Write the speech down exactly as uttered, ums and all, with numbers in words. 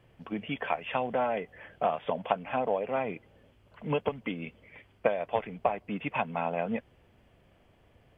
พื้นที่ขายเช่าได้ สองพันห้าร้อย ไร่เมื่อต้นปีแต่พอถึงปลายปีที่ผ่านมาแล้วเนี่ย